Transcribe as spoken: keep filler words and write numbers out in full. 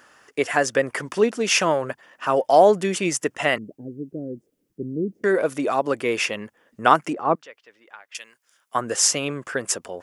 It has been completely shown how all duties depend as regards the nature of the obligation, not the object of the action, on the same principle.